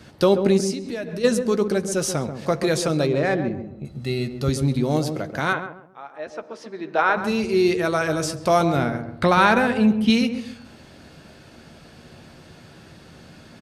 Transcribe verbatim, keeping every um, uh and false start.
Então, o princípio é a desburocratização. Com a criação da Eireli, de dois mil e onze para cá, essa possibilidade ela, ela se torna clara em que